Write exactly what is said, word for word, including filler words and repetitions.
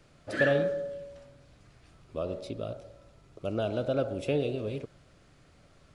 कराई, बहुत अच्छी बात, वरना अल्लाह ताला पूछेंगे कि भाई